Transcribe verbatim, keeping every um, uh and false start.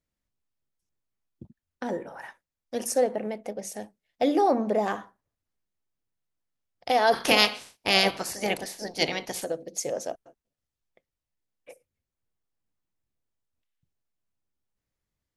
Allora, il sole permette questa... È l'ombra! Eh, ok, eh, posso dire questo suggerimento è stato prezioso.